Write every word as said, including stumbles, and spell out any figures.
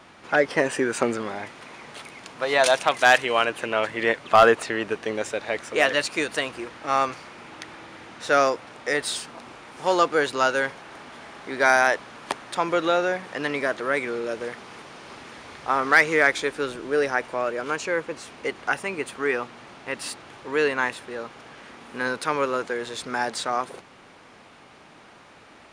I can't see the sun's in my eye. But yeah, that's how bad he wanted to know. He didn't bother to read the thing that said Hex. Yeah, that's cute. Thank you. Um, so it's whole upper is leather. You got tumbled leather, and then you got the regular leather. Um, right here, actually, it feels really high quality. I'm not sure if it's it. I think it's real. It's a really nice feel. And then the tumbled leather is just mad soft.